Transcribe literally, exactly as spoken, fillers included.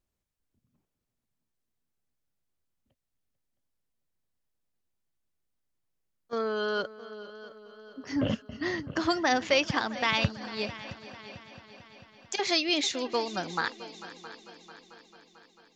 呃，功能非常单一，就是运输功能嘛。